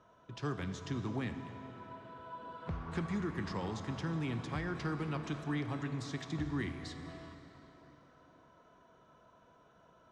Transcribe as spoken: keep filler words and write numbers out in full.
Turbines to the wind. Computer controls can turn the entire turbine up to three hundred sixty degrees.